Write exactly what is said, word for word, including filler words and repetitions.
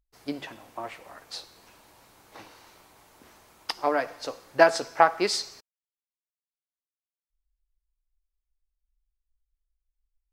internal martial arts. All right, so that's a practice.